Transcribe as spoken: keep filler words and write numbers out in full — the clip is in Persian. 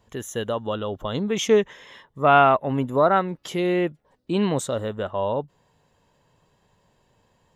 صدا بالا و پایین بشه و امیدوارم که این مصاحبه ها